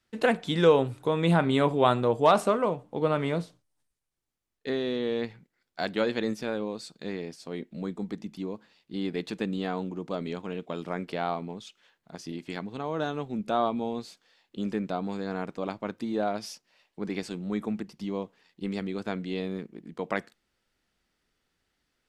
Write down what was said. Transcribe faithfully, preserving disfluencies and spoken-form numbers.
Estoy tranquilo con mis amigos jugando. ¿Jugás solo o con amigos? Eh, a- yo, a diferencia de vos, eh, soy muy competitivo y de hecho tenía un grupo de amigos con el cual rankeábamos. Así, fijamos una hora, nos juntábamos, intentábamos de ganar todas las partidas. Como te dije, soy muy competitivo y mis amigos también, tipo,